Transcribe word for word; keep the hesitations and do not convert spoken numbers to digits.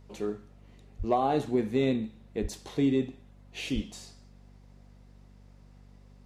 lies within its pleated sheets.